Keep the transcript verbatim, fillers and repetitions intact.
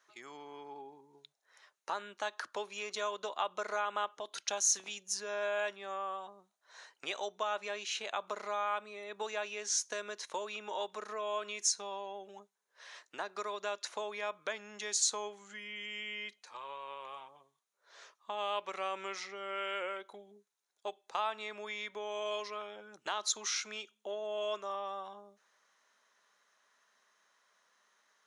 Ju. Pan tak powiedział do Abrama podczas widzenia. Nie obawiaj się, Abramie, bo ja jestem twoim obrońcą. Nagroda twoja będzie sowita. Abram rzekł: o Panie mój Boże, na cóż mi ona?